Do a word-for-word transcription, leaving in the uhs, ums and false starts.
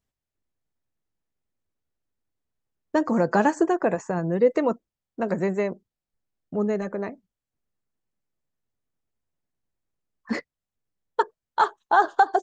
なんかほら、ガラスだからさ、濡れても、なんか全然問題なくない？あ、あ、あ、